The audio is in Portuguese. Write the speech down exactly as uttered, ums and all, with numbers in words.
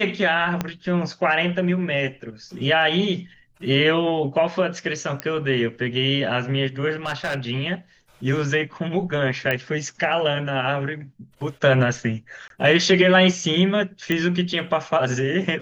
que a árvore tinha uns quarenta mil metros. E aí, eu, qual foi a descrição que eu dei? Eu peguei as minhas duas machadinhas e usei como gancho. Aí fui escalando a árvore, botando assim. Aí eu cheguei lá em cima, fiz o que tinha para fazer,